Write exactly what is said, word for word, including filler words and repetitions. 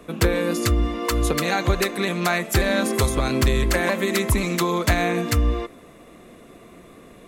best. So me I go dey clean my tears, cause one day everything go end.